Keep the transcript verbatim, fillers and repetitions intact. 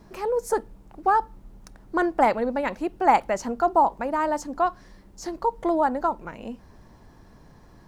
แค่รู้สึกว่ามันแปลกมันเป็นบางอย่างที่แปลกแต่ฉันก็บอกไม่ได้แล้วฉันก็ฉันก็กลัวนึกออกไหม